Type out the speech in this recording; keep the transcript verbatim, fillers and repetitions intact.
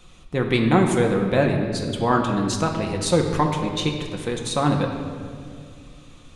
There had been no further rebellion since Warrenton and Stuteley had so promptly checked the first sign of it.